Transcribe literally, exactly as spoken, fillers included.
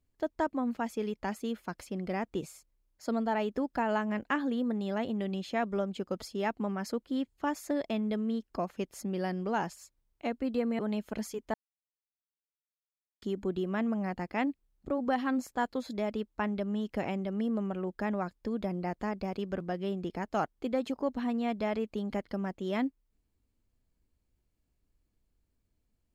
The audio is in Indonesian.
tetap memfasilitasi vaksin gratis. Sementara itu, kalangan ahli menilai Indonesia belum cukup siap memasuki fase endemi covid sembilan belas. Epidemiolog Universitas Ki Budiman mengatakan, perubahan status dari pandemi ke endemi memerlukan waktu dan data dari berbagai indikator. Tidak cukup hanya dari tingkat kematian,